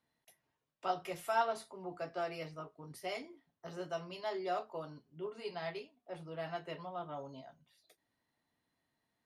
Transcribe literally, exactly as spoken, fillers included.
Pel que fa a les convocatòries del Consell, es determina el lloc on, d'ordinari, es duran a terme les reunions.